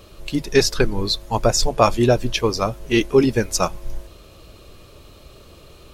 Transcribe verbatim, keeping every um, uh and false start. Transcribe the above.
quitte Estremoz en passant par Villaviciosa et Olivenza.